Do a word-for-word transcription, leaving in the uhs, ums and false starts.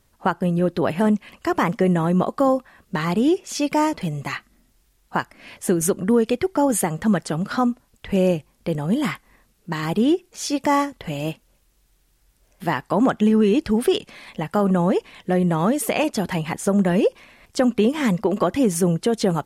Hoặc người nhiều tuổi hơn, các bạn cứ nói mẫu câu 말이 씨가 된다. Hoặc sử dụng đuôi kết thúc câu rằng thân mật trống không, thuê để nói là 말이 씨가 돼. Và có một lưu ý thú vị là câu nói, lời nói sẽ trở thành hạt giống đấy. Trong tiếng Hàn cũng có thể dùng cho trường hợp